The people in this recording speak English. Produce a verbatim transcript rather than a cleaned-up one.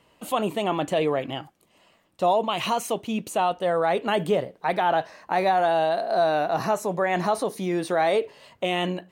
Funny thing I'm going to tell you right now. To all my hustle peeps out there, right? And I get it. I got a, I got a, a, a hustle brand, Hustle Fuse, right? And